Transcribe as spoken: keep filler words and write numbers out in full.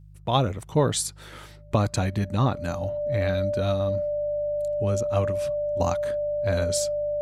bought it, of course, but I did not know, and um, was out of luck, as